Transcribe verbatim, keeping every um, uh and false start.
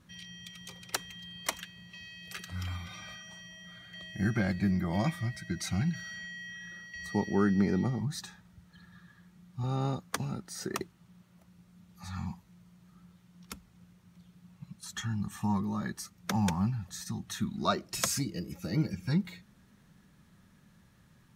Airbag didn't go off. That's a good sign. That's what worried me the most. Uh, let's see. So, let's turn the fog lights on. It's still too light to see anything, I think.